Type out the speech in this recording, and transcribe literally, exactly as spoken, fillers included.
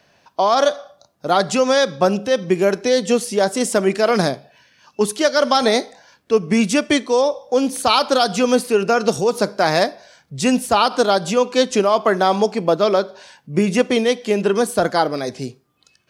और राज्यों में बनते बिगड़ते जो सियासी समीकरण है उसकी अगर माने तो बीजेपी को उन सात राज्यों में सिरदर्द हो सकता है जिन सात राज्यों के चुनाव परिणामों की बदौलत बीजेपी ने केंद्र में सरकार बनाई थी।